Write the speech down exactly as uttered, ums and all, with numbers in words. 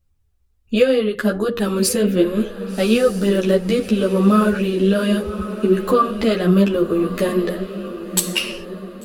Yoweri Kaguta Museveni aye obedo ladit lobo ma ori loyo i wi kom tela me lobo Uganda.